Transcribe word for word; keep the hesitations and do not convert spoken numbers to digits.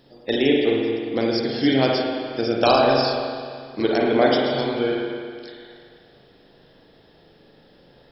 erlebt und man das Gefühl hat, dass er da ist und mit einem Gemeinschaft haben will.